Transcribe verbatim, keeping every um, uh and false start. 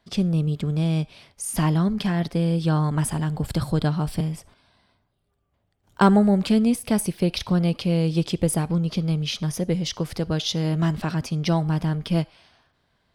که نمیدونه سلام کرده یا مثلا گفته خداحافظ. اما ممکن نیست کسی فکر کنه که یکی به زبونی که نمیشناسه بهش گفته باشه من فقط اینجا اومدم که